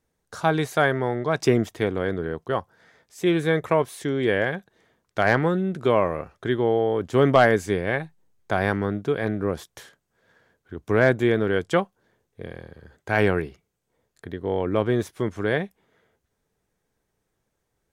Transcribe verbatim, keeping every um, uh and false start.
칼리 사이먼과 제임스 테일러의 노래였고요. Seals and Crofts의 Diamond Girl, 그리고 존 바에즈의 Diamond and Rust, 그리고 브래드의 노래였죠. 예, Diary, 그리고 러빈 스푼풀의